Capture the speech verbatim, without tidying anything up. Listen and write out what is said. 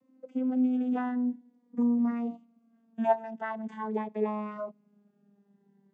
พี่วันนี้ยังรู้ไหมเรื่องรายการมันข่าวยายไปแล้ว